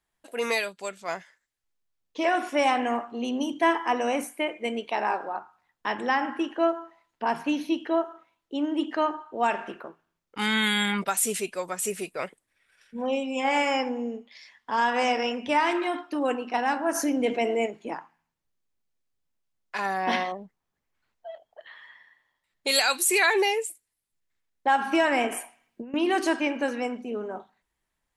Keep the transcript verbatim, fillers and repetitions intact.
Primero, porfa. ¿Qué océano limita al oeste de Nicaragua? ¿Atlántico, Pacífico, Índico o Ártico? Mm, Pacífico, Pacífico. Muy bien. A ver, ¿en qué año obtuvo Nicaragua su independencia? Ah, ¿y las opciones? La opción es mil ochocientos veintiuno,